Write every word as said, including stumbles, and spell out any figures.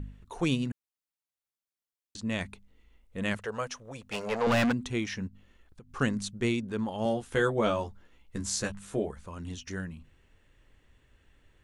Queen his neck, and after much weeping and lamentation, the prince bade them all farewell and set forth on his journey.